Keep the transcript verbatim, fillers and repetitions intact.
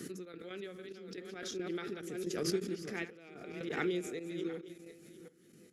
und so, dann wollen die auch wirklich mit dir quatschen, die machen das jetzt nicht aus Höflichkeit oder wie die Amis irgendwie so